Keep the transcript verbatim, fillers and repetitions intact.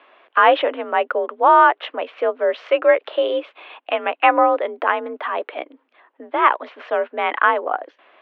I showed him my gold watch, my silver cigarette case, and my emerald and diamond tie pin. That was the sort of man I was.